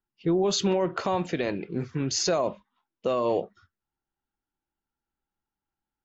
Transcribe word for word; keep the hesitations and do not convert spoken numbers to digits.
He was more confident in himself, though.